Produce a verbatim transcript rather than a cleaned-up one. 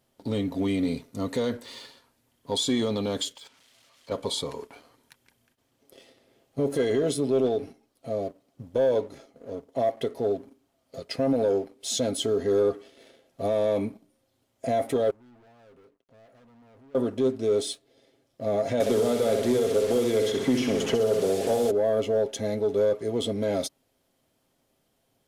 linguini. Okay? I'll see you in the next episode. Okay, here's a little uh, bug, or optical uh, tremolo sensor here. Um, after I rewired it, I don't know whoever did this uh, had the right idea, but boy, the execution was terrible. All the wires were all tangled up. It was a mess.